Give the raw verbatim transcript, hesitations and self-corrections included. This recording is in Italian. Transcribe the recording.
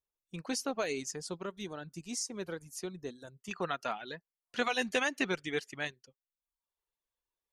In questo paese sopravvivono antichissime tradizioni dell'"antico Natale", prevalentemente per divertimento.